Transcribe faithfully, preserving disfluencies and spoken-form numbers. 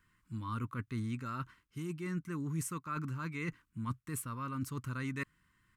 ಮಾರುಕಟ್ಟೆ ಈಗ ಹೇಗೆ ಅಂತಲೇ ಊಹಿಸೋಕ್ಕಾಗದ ಹಾಗೆ ಮತ್ತೆ ಸವಾಲು ಅನ್ಸೋ ಥರ ಇದೆ.